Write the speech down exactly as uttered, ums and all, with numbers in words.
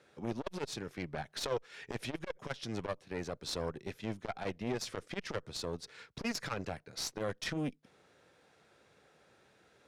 We love listener feedback. So if you've got questions about today's episode, if you've got ideas for future episodes, please contact us. There are two